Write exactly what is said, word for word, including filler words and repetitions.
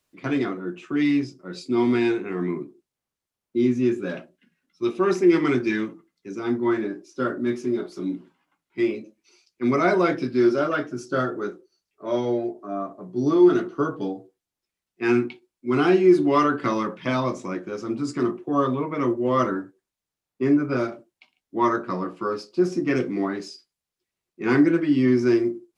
cutting out our trees, our snowman, and our moon. Easy as that. So the first thing I'm going to do is I'm going to start mixing up some paint. And what I like to do is I like to start with, oh, uh, a blue and a purple. And when I use watercolor palettes like this, I'm just going to pour a little bit of water into the watercolor first, just to get it moist. And I'm going to be using